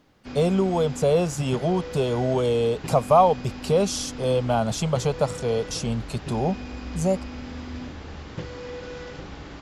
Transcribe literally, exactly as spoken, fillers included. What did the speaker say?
אילו אמצעי זהירות הוא קבע או ביקש מהאנשים בשטח שינקטו? זה